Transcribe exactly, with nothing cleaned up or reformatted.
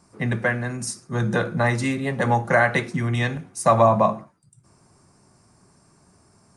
independence with the Nigerian Democratic Union (SAWABA).